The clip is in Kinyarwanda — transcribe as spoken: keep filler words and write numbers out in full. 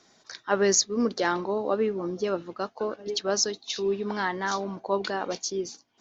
Abayobozi b'Umuryango w'Abibumbye bavuga ko ikibazo cy'uyu mwana w'umukobwa bakizi